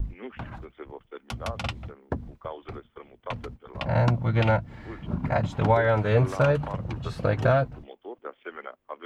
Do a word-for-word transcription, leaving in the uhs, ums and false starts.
Nu știu când se vor termina, suntem cu cauzele strămutate pe la... And we're gonna catch the wire on the inside, just like that.